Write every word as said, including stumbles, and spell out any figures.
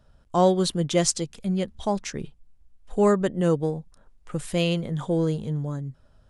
All was majestic and yet paltry, poor but noble, profane and holy in one.